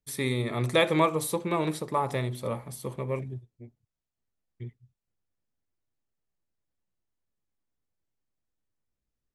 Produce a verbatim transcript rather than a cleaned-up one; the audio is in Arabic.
نفسي انا طلعت مره السخنه ونفسي اطلعها تاني بصراحه، السخنه برضو.